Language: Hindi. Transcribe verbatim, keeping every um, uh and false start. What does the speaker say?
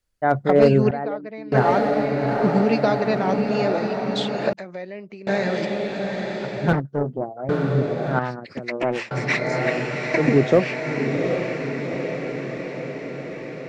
या अबे फिर यूरी कागरे वैलेंटीना। नादाल नहीं है, यूरी कागरे नादाल नहीं है भाई, वेलेंटीना है भाई। हाँ तो क्या भाई। हाँ चलो वेल, तुम पूछो।